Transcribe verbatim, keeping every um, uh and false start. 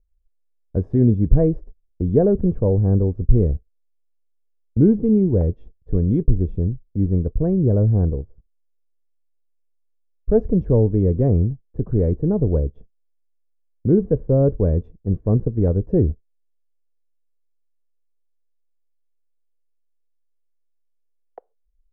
As soon as you paste, the yellow control handles appear. Move the new wedge to a new position using the plain yellow handles. Press control V again to create another wedge. Move the third wedge in front of the other two.